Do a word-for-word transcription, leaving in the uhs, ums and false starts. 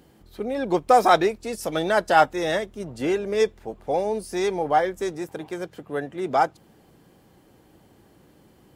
सुनील गुप्ता साहब एक चीज समझना चाहते हैं कि जेल में फोन से, मोबाइल से जिस तरीके से फ्रिक्वेंटली बात